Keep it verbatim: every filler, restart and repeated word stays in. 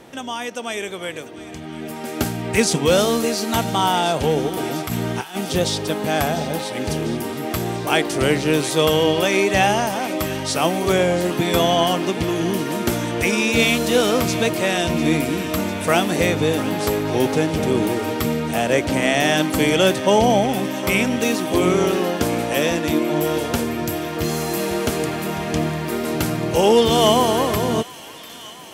This world is not my home, I'm just a passing through. My treasures all laid out somewhere beyond the blue. The angels beckon me from heaven's open door, and I can't feel at home in this world anymore. Oh Lord,